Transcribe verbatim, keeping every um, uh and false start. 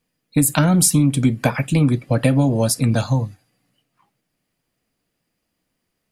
His arms seemed to be battling with whatever was in the hole.